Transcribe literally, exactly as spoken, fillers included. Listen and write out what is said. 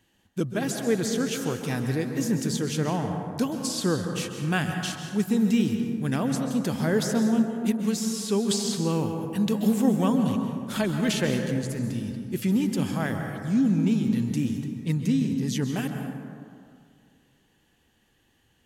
The best way to search for a candidate isn't to search at all. Don't search, match with Indeed. When I was looking to hire someone, it was so slow and overwhelming. I wish I had used Indeed. If you need to hire, you need Indeed. Indeed is your match.